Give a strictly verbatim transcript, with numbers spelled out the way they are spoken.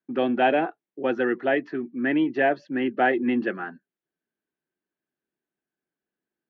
Don Dada was a reply to many jabs made by Ninjaman.